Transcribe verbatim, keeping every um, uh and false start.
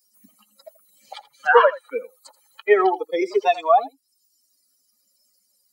Right, Phil. Here are all the pieces anyway.